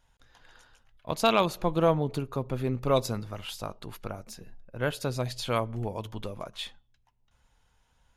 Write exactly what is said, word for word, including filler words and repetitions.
Ocalał z pogromu tylko pewien procent warsztatów pracy, resztę zaś trzeba było odbudować.